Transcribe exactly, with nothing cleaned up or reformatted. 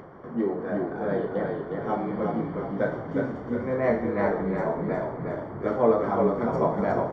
อยู่อยู่อะไรอย่างเงี้ยทำมาแต่แต่แน่ๆคืองานคืองานของแบบแล้วพอเราทำเราทั้งสองแบบ